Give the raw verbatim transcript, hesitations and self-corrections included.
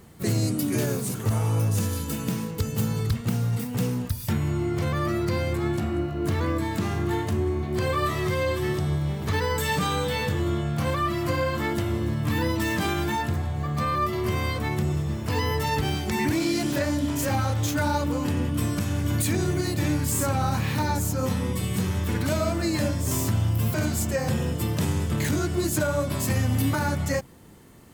Fingers crossed. Reinvent our travel to reduce our hassle. The glorious first step could result in my death.